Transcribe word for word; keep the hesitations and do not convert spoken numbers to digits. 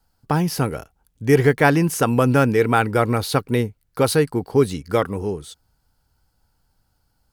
तपाईँसँग दीर्घकालीन सम्बन्ध निर्माण गर्न सक्ने कसैको खोजी गर्नुहोस्।